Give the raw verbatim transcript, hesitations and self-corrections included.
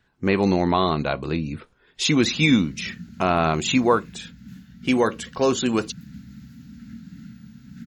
Mabel Normand, I believe. She was huge. Um, she worked, he worked closely with